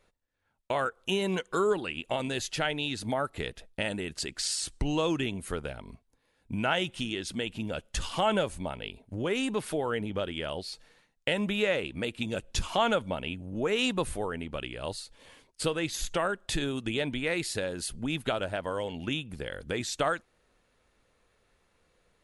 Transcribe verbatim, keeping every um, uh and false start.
are in early on this Chinese market, and it's exploding for them. Nike is making a ton of money way before anybody else. N B A making a ton of money way before anybody else. So they start to, the N B A says, we've got to have our own league there. They start